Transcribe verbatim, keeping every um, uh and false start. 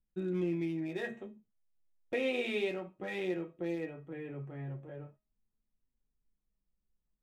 mi, mi, mi de esto. Pero, pero, pero, pero, pero, pero.